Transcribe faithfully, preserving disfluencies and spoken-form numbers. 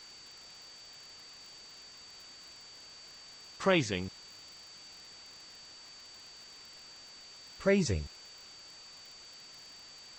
Praising. Praising.